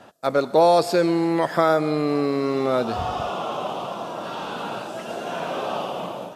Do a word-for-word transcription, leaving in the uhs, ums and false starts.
أبا القاسم محمد